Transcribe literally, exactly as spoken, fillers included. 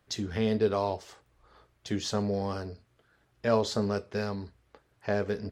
to hand it off to someone else and let them have it